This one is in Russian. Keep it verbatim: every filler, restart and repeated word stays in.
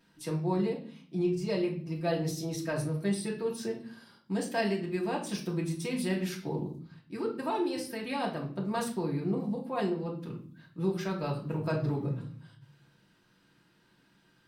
тем более, и нигде о легальности не сказано в Конституции, мы стали добиваться, чтобы детей взяли в школу. И вот два места рядом, в Подмосковье, ну, буквально вот в двух шагах друг от друга.